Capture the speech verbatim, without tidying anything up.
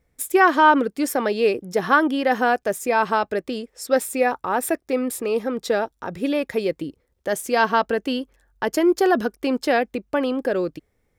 तस्याः मृत्युसमये जहाङ्गीरः तस्याः प्रति स्वस्य आसक्तिं स्नेहं च अभिलेखयति, तस्याः प्रति अचञ्चलभक्तिं च टिप्पणीं करोति।